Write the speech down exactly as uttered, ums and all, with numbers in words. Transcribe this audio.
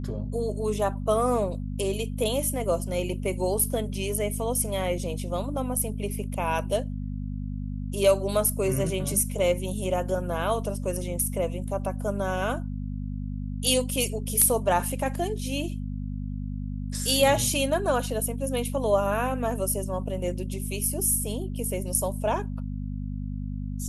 o, o Japão, ele tem esse negócio, né? Ele pegou os kanjis e falou assim, ai, gente, vamos dar uma simplificada e algumas coisas a gente Uhum. escreve em hiragana, outras coisas a gente escreve em katakana e o que, o que sobrar fica kanji. E a Sim. China não, a China simplesmente falou, ah, mas vocês vão aprender do difícil sim, que vocês não são fracos.